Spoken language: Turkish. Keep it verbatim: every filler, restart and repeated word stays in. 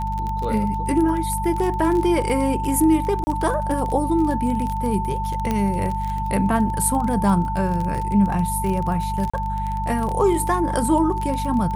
Ee, üniversitede ben de e, İzmir'de burada e, oğlumla birlikteydik. E, ben sonradan e, üniversiteye başladım. E, o yüzden zorluk yaşamadım.